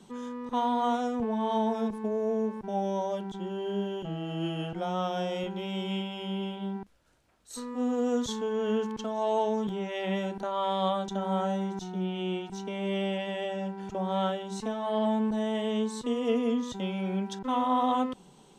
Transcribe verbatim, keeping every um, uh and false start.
盼望复活之日来临。此时昼夜大斋期间，转向内心心插